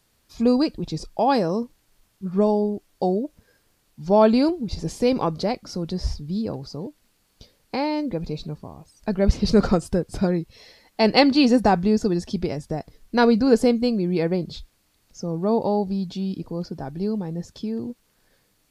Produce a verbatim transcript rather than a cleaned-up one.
fluid, which is oil, rho O, volume, which is the same object, so just V also, and gravitational force, a uh, gravitational constant, sorry. And mg is just W, so we just keep it as that. Now we do the same thing, we rearrange. So rho O Vg equals to W minus Q